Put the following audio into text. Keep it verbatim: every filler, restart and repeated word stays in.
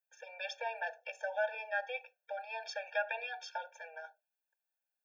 zein beste hainbat ezaugarriengatik ponien sailkapenean sartzen da.